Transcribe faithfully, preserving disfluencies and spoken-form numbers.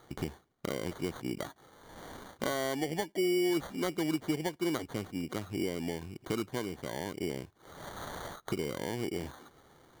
이렇게 어, 그렇습니다. 아, 뭐 호박꽃만 또 우리 그 호박들은 많지 않습니까? 예, 뭐 저를 포함해서 예, 그래요. 예.